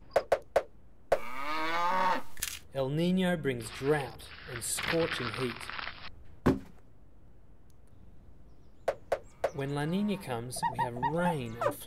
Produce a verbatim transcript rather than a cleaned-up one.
El Niño brings drought and scorching heat. When La Niña comes, we have rain and